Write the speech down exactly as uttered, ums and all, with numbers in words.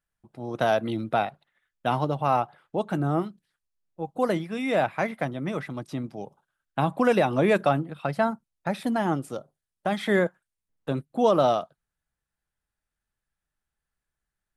不太明白。然后的话，我可能我过了一个月还是感觉没有什么进步，然后过了两个月感觉好像还是那样子，但是等过了